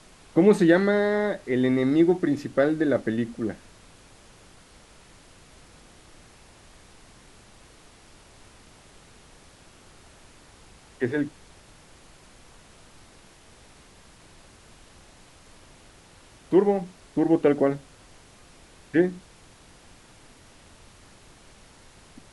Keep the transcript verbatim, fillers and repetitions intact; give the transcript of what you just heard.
¿Cómo se llama el enemigo principal de la película? Es el, Turbo, Turbo tal cual. ¿Sí?